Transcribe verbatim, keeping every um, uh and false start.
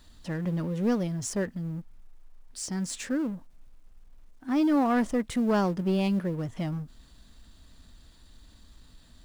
and it was really in a certain sense true. I know Arthur too well to be angry with him.